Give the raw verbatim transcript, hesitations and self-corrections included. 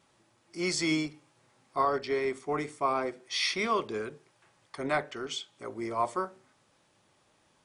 E Z R J forty-five shielded connectors that we offer.